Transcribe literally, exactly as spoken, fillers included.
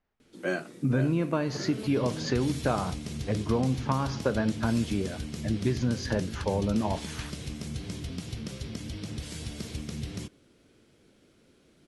Yeah. The nearby city of Ceuta had grown faster than Tangier, and business had fallen off.